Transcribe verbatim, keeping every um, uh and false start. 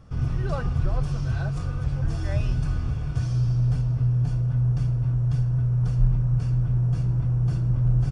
You like got some acid or something? Great.